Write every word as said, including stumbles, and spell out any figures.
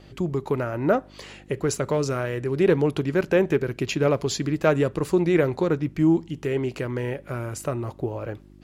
YouTube con Anna, e questa cosa è, devo dire, molto divertente perché ci dà la possibilità di approfondire ancora di più i temi che a me uh, stanno a cuore.